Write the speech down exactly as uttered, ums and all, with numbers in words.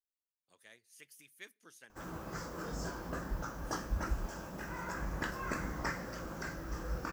Okay, sixty-fifth percentile.